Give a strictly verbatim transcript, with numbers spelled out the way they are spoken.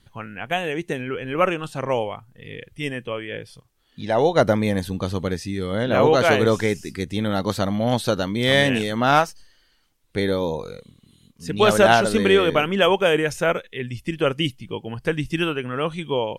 Con, acá, viste, en el, en el barrio no se roba. Eh, tiene todavía eso. Y La Boca también es un caso parecido, ¿eh? La, la Boca, Boca yo es... creo que, que tiene una cosa hermosa también, también. y demás, pero... Se puede hacer, yo siempre de... digo que para mí La Boca debería ser el distrito artístico. Como está el distrito tecnológico,